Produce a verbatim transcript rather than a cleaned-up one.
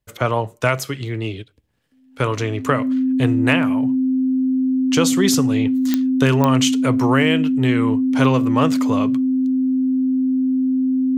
pedal. That's what you need. Pedal Genie Pro. And now, just recently, they launched a brand new Pedal of the Month club